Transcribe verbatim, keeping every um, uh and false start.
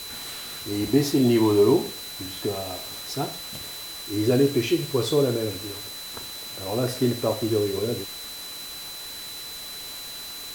et baisser le niveau de l'eau jusqu'à ça, et ils allaient pêcher du poisson à la mer. Alors là, c'était une partie de rigolade.